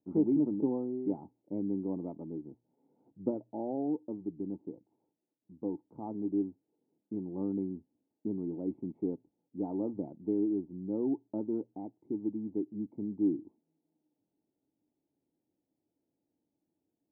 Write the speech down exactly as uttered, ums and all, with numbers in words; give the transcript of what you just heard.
Christmas Story. Yeah, and then going about my business. But all of the benefits, both cognitive, in learning, in relationship, yeah, I love that. There is no other activity that you can do